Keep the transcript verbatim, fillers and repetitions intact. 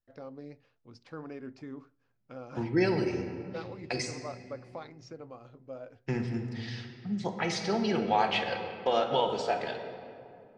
on me was Terminator two. Uh, oh, really? Not what you think I, of about like fine cinema, but mm-hmm. I still need to watch it, but well, the second.